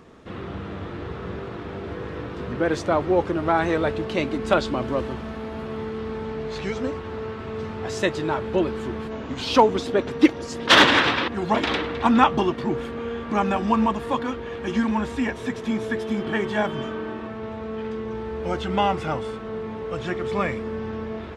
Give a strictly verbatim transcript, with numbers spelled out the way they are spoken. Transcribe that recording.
You better stop walking around here like you can't get touched, my brother. Excuse me? I said you're not bulletproof. You show respect to difference. You're right. I'm not bulletproof. But I'm that one motherfucker that you don't want to see at sixteen sixteen Page Avenue. Or at your mom's house. Or Jacob's Lane.